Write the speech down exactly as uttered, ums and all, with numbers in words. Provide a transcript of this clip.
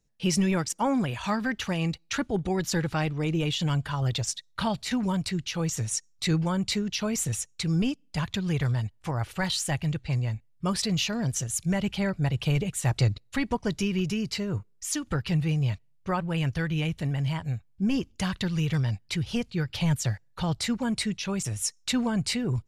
He's New York's only Harvard-trained, triple board-certified radiation oncologist. Call two one two CHOICES, two one two CHOICES to meet Doctor Lederman for a fresh second opinion. Most insurances, Medicare, Medicaid accepted. Free booklet D V D, too. Super convenient. Broadway and thirty-eighth in Manhattan. Meet Doctor Lederman to hit your cancer. Call two one two CHOICES, two one two